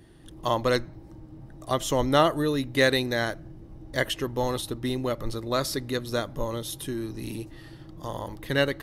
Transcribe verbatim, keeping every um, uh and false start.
Um, but I, I'm, so I'm not really getting that extra bonus to beam weapons unless it gives that bonus to the um, kinetic